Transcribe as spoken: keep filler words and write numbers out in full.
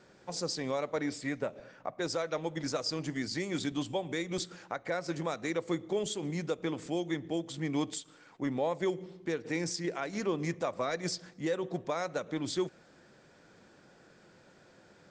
Nossa Senhora Aparecida. Apesar da mobilização de vizinhos e dos bombeiros, a casa de madeira foi consumida pelo fogo em poucos minutos. O imóvel pertence a Ironi Tavares e era ocupada pelo seu